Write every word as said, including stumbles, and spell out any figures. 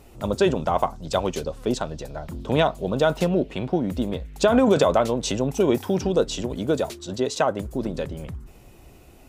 那么这种打法你将会觉得非常的简单。同样，我们将天幕平铺于地面，将六个角当中其中最为突出的其中一个角直接下钉固定在地面。